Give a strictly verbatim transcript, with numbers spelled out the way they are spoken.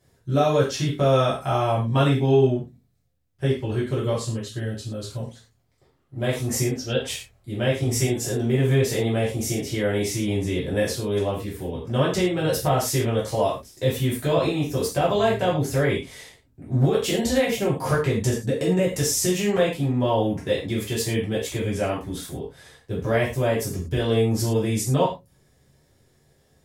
lower, cheaper, uh, Moneyball people who could have got some experience in those comps. Making sense, Mitch. You're making sense in the metaverse and you're making sense here on E C N Z, and that's what we love you for. nineteen minutes past seven o'clock. If you've got any thoughts, double eight, double three. Which international cricket, in that decision-making mould that you've just heard Mitch give examples for, the Brathwaites or the Billings or these not